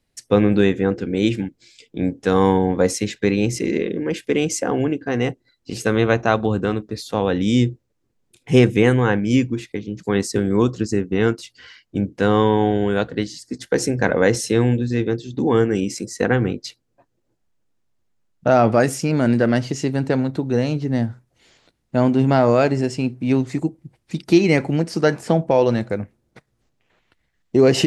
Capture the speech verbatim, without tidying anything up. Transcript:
participando do evento mesmo. Então, vai ser experiência, uma experiência única, né? A gente também vai estar abordando o pessoal ali, revendo amigos que a gente conheceu em outros eventos. Então, eu acredito que, tipo assim, cara, vai ser um dos eventos do ano aí, sinceramente. Ah, vai sim, mano. Ainda mais que esse evento é muito grande, né? É um dos maiores, assim, e eu fico, fiquei, né, com muita saudade de São Paulo, né, cara? Eu achei